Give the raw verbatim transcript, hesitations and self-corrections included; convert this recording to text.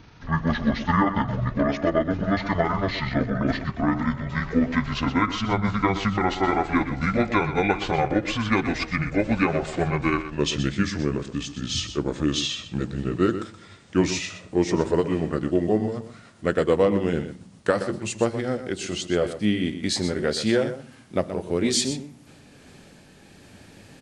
είκοσι είκοσι τρία του Νικόλας Παπαδόπουλος και Μαρίνος Σιζόπουλος και οι πρόεδροι του Δίκο και της ΕΔΕΚ συναντήθηκαν σήμερα στα γραφεία του Δίκο και αντάλλαξαν απόψεις για το σκηνικό που διαμορφώνεται. Να συνεχίσουμε αυτές τις επαφές με την ΕΔΕΚ και ως, όσον αφορά το Δημοκρατικό Κόμμα να καταβάλουμε κάθε προσπάθεια έτσι ώστε αυτή η συνεργασία να προχωρήσει